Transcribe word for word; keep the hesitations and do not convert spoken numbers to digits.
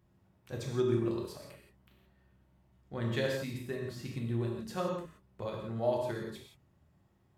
That's really what it looks like. When Jesse thinks he can do it in the tub, but in Walter, it's